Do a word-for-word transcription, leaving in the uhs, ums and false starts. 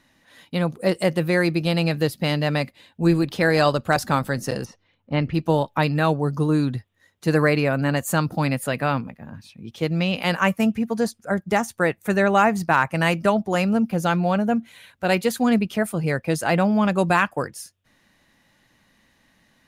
You know, at, at the very beginning of this pandemic, we would carry all the press conferences, and people I know were glued to the radio. And then at some point it's like, oh my gosh, are you kidding me? And I think people just are desperate for their lives back. And I don't blame them because I'm one of them, but I just want to be careful here because I don't want to go backwards.